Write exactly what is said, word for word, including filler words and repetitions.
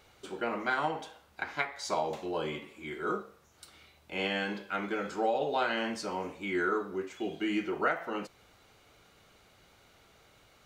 We're going to mount a hacksaw blade here, and I'm going to draw lines on here which will be the reference